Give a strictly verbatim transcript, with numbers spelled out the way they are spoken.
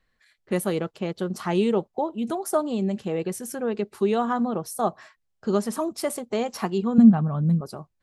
그래서 이렇게 좀 자유롭고 유동성이 있는 계획을 스스로에게 부여함으로써 그것을 성취했을 때 자기 효능감을 얻는 거죠.